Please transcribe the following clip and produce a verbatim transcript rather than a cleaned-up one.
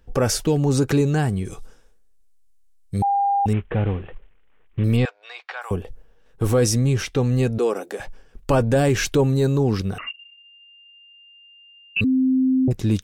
простому заклинанию. Медный король, медный король, возьми, что мне дорого, подай, что мне нужно. Нет ли